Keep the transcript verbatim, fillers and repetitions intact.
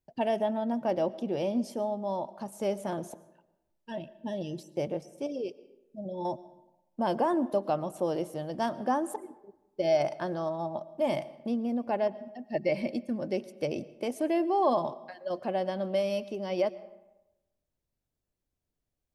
体の中で起きる炎症も活性酸素が関関与してるし、その、まあ、がんとかもそうですよね。がん、がん細胞って、あの、ね、人間の体の中でいつもできていて、それをあの体の免疫がやっ